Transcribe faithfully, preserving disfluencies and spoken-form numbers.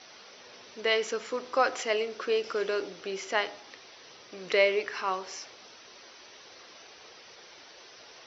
There is a food court selling Kueh Kodok beside Derrick house.